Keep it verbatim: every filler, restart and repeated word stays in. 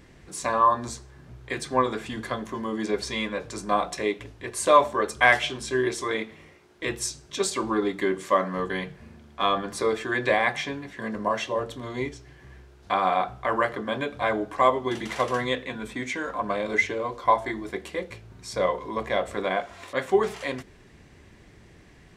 sounds. It's one of the few kung fu movies I've seen that does not take itself or its action seriously. It's just a really good, fun movie. Um, and so if you're into action, if you're into martial arts movies, uh, I recommend it. I will probably be covering it in the future on my other show, Coffee with a Kick. So look out for that. My fourth and